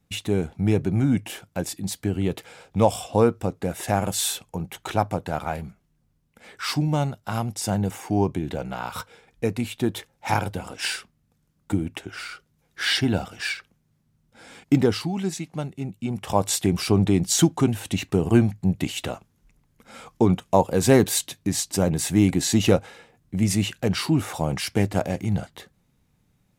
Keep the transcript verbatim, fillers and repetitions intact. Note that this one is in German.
mehr bemüht als inspiriert, noch holpert der Vers und klappert der Reim. Schumann ahmt seine Vorbilder nach, er dichtet herderisch, goethisch, schillerisch. In der Schule sieht man in ihm trotzdem schon den zukünftig berühmten Dichter. Und auch er selbst ist seines Weges sicher, wie sich ein Schulfreund später erinnert.